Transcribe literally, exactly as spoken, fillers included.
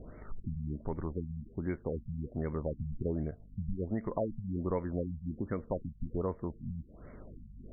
Podróżowali czterdziestu ośmioletni obywatel Ukrainy. W bagażniku auta mundurowi znaleźli tysiąc pakiet papierosów i